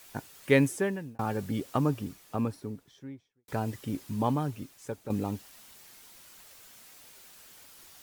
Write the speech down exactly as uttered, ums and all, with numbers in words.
ꯀꯦꯟꯁꯔꯅ ꯅꯥꯔꯕꯤ ꯑꯃꯒꯤ ꯑꯃꯁꯨꯡ ꯁ꯭ꯔꯤ ꯁ꯭ꯔꯤꯀꯥꯟꯊꯀꯤ ꯃꯃꯥꯒꯤ ꯁꯛꯇꯝ ꯂꯥꯡ